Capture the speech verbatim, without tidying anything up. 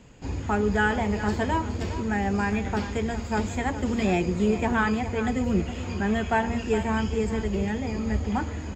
පළු දාලා ඇඟ කසලා මානෙටපත් වෙන සංශයනක් තිබුණේ. ඒයි ජීවිත හානියක් වෙන්න තිබුණේ. මම ඒ පාරමේ පියසහන් පියසට ගෙනල්ලා එන්න තුමා